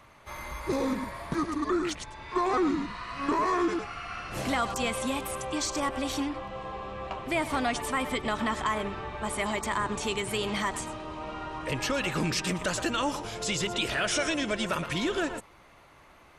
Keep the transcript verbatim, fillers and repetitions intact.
Nein, bitte nicht! Nein! Nein! Glaubt ihr es jetzt, ihr Sterblichen? Wer von euch zweifelt noch nach allem, was er heute Abend hier gesehen hat? Entschuldigung, stimmt das denn auch? Sie sind die Herrscherin über die Vampire?